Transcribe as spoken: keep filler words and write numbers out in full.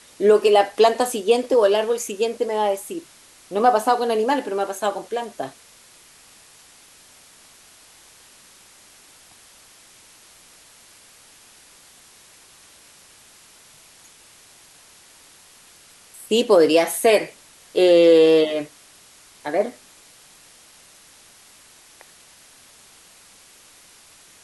lo que la planta siguiente o el árbol siguiente me va a decir. No me ha pasado con animales, pero me ha pasado con plantas. Sí, podría ser. Eh, a ver.